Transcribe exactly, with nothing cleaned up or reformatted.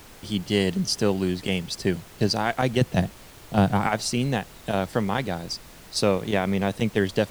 he did and still lose games too. Because I, I get that. Uh, I've seen that uh, from my guys. So, yeah, I mean, I think there's definitely